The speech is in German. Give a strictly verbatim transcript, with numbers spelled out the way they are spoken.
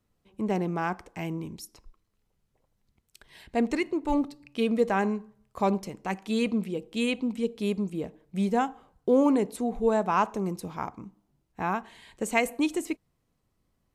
in deinem Markt einnimmst. Beim dritten Punkt geben wir dann Content. Da geben wir, geben wir, geben wir. Wieder ohne zu hohe Erwartungen zu haben. Ja? Das heißt nicht, dass wir